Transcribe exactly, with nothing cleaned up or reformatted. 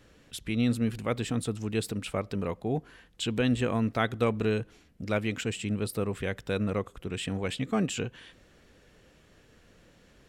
z pieniędzmi w dwa tysiące dwudziestym czwartym roku. Czy będzie on tak dobry dla większości inwestorów jak ten rok, który się właśnie kończy?